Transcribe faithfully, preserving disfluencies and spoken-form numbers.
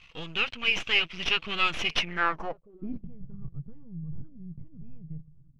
on dört Mayıs'ta yapılacak olan seçimlerde bir kez daha aday olması mümkün değildir.